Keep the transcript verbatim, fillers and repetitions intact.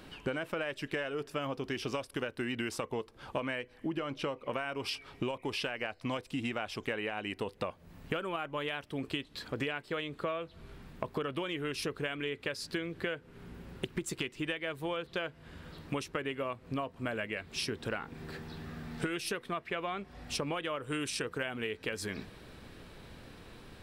De ne felejtsük el ötvenhatot és az azt követő időszakot, amely ugyancsak a város lakosságát nagy kihívások elé állította. Januárban jártunk itt a diákjainkkal, akkor a doni hősökre emlékeztünk, egy picikét hidegebb volt, most pedig a nap melege süt ránk. Hősök napja van, és a magyar hősökre emlékezünk.